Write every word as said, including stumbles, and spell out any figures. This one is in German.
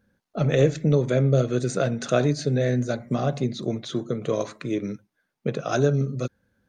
Am elften November wird es einen traditionellen Sankt Martins-Umzug im Dorf geben, mit allem, was